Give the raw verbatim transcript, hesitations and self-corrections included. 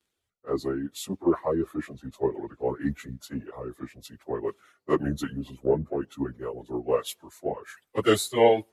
as a super high-efficiency toilet, what they call an H E T, high-efficiency toilet. That means it uses one point two eight gallons or less per flush. But there's still